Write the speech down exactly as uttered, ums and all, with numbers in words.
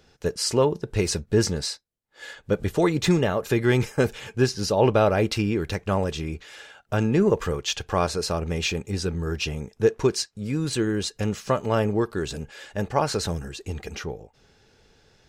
that slow the pace of business. But before you tune out figuring this is all about I T or technology, a new approach to process automation is emerging that puts users and frontline workers and, and process owners in control.